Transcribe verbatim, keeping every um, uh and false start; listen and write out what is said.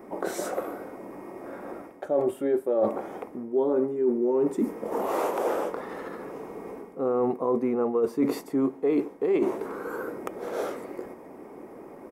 Comes with a one year warranty. Um, Audi number six two eight eight.